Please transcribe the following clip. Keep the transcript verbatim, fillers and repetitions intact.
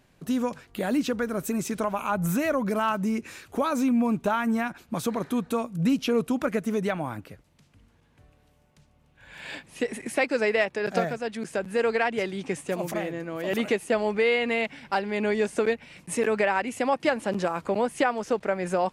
che Alice Petrazzini si trova a zero gradi, quasi in montagna, ma soprattutto diccelo tu perché ti vediamo anche. Sai cosa hai detto? Hai detto eh. la cosa giusta, zero gradi è lì che stiamo fa bene freddo, noi, è lì che stiamo bene, almeno io sto bene. Zero gradi, siamo a Pian San Giacomo, siamo sopra Mesocco,